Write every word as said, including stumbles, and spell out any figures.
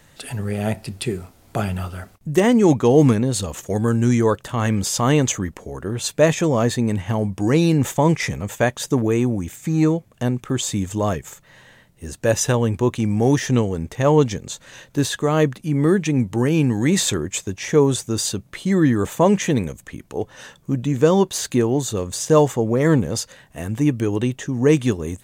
and reacted to by another. Daniel Goleman is a former New York Times science reporter specializing in how brain function affects the way we feel and perceive life. His best-selling book, Emotional Intelligence, described emerging brain research that shows the superior functioning of people who develop skills of self-awareness and the ability to regulate